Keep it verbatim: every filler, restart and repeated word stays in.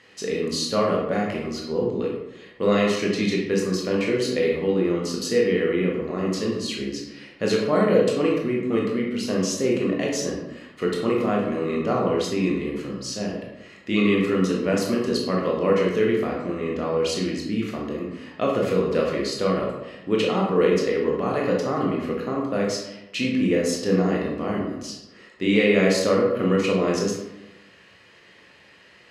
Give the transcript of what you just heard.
In startup backings globally. Reliance Strategic Business Ventures, a wholly owned subsidiary of Reliance Industries, has acquired a twenty-three point three percent stake in Exyn for twenty-five million dollars, the Indian firm said. The Indian firm's investment is part of a larger thirty-five million dollars Series B funding of the Philadelphia startup, which operates a robotic autonomy for complex G P S-denied environments. The A I startup commercializes